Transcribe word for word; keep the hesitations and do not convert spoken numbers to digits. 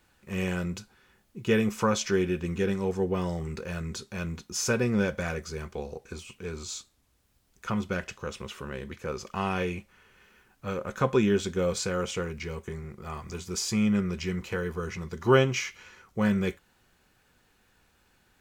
and getting frustrated and getting overwhelmed and and setting that bad example is is comes back to Christmas for me, because I uh, a couple of years ago Sarah started joking. Um, there's the scene in the Jim Carrey version of The Grinch when they